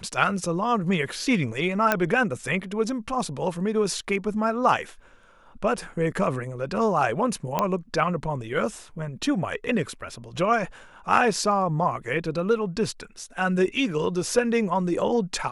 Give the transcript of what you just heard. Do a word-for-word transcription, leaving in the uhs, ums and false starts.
circumstance alarmed me exceedingly, and I began to think it was impossible for me to escape with my life. But, recovering a little, I once more looked down upon the earth, when, to my inexpressible joy, I saw Margate at a little distance, and the eagle descending on the old tower